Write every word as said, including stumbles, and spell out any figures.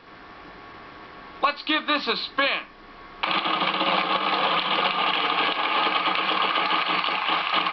Let's give this a spin.